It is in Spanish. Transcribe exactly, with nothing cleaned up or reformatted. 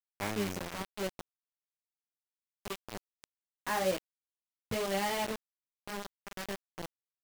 A ver, te voy a dar